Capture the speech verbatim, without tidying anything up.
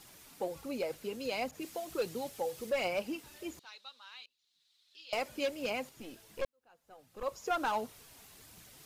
ponto i f m s ponto edu ponto b r e saiba mais. I F M S, Educação Profissional.